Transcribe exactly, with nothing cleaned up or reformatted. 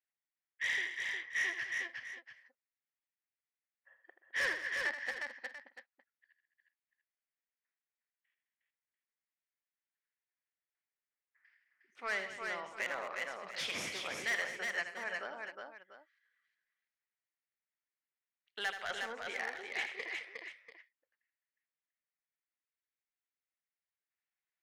Pues, pues no, pero, pero es muchísimo dinero, ¿estás de acuerdo? La paz la mundial.